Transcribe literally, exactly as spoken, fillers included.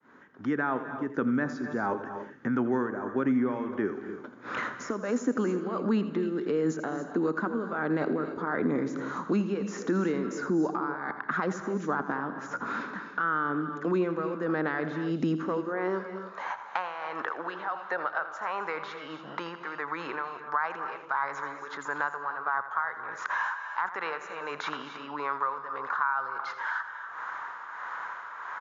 Get out, get the message out and the word out. What do you all do? So basically what we do is uh, through a couple of our network partners, we get students who are high school dropouts. Um, we enroll them in our G E D program, and we help them obtain their G E D through the Reading and Writing Advisory, which is another one of our partners. After they attain their G E D, we enroll them in college.